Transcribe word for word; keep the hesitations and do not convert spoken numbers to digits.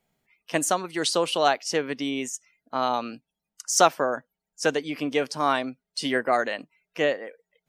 Can some of your social activities um, suffer so that you can give time to your garden?